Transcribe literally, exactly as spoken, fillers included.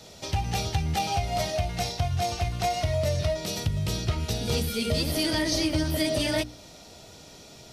Если весело живется, делай.